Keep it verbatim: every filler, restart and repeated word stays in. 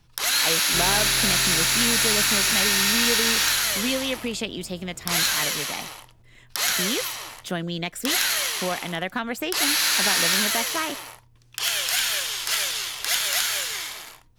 I love connecting with you, dear listeners, and I really, really appreciate you taking the time out of your day. Please join me next week for another conversation about living your best life.